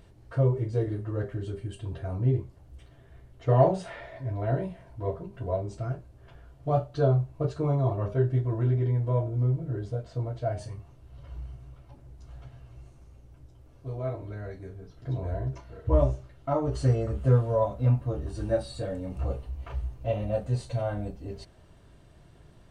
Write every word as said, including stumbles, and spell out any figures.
co-executive directors of Houston Town Meeting. Charles and Larry, welcome to Wallenstein. What uh, what's going on? Are third people really getting involved in the movement, or is that so much icing? Well, why don't Larry give his perspective? Come on, Larry. Well, I would say that their raw input is a necessary input, and at this time it, it's